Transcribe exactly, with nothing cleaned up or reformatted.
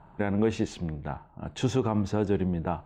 라는 것이 있습니다. 추수감사절입니다.